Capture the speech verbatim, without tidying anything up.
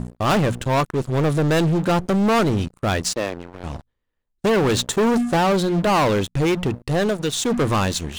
"I have talked with one of the men who got the money," cried Samuel. "There was two thousand dollars paid to ten of the supervisors.